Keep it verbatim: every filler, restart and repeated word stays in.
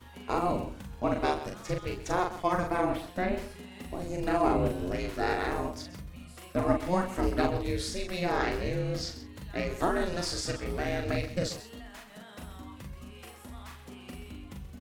Oh, what about the tippy-top part of our space? Well, you know I wouldn't leave that out. The report from W C B I News. A Vernon, Mississippi man made history.